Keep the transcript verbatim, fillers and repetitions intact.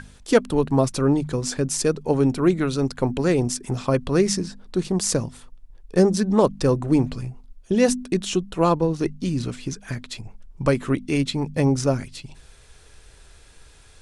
kept what Master Nichols had said of intriguers and complaints in high places to himself, and did not tell Gwynplaine, lest it should trouble the ease of his acting by creating anxiety.